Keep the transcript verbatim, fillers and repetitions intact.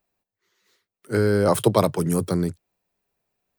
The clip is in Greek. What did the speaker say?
Ε, αυτό παραπονιότανε.